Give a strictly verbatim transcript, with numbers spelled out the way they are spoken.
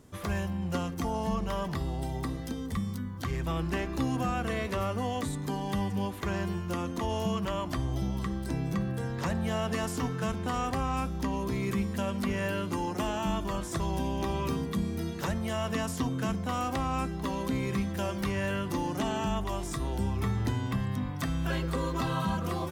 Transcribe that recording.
Ofrenda con amor, llevan de Cuba regalos como ofrenda con amor. Caña de azúcar, tabaco y rica miel dorado al sol. Caña de azúcar, tabaco y rica miel dorado al sol.